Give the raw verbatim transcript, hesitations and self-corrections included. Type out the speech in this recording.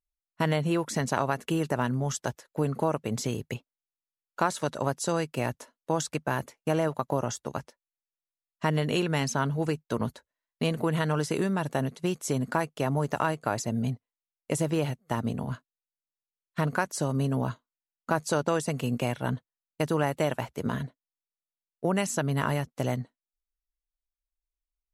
Hänen hiuksensa ovat kiiltävän mustat kuin korpin siipi. Kasvot ovat soikeat, poskipäät ja leuka korostuvat. Hänen ilmeensä on huvittunut, niin kuin hän olisi ymmärtänyt vitsin kaikkia muita aikaisemmin, ja se viehättää minua. Hän katsoo minua, katsoo toisenkin kerran ja tulee tervehtimään. Unessa minä ajattelen,